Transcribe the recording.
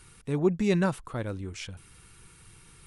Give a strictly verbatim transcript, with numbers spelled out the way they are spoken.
"It would be enough," cried Alyosha.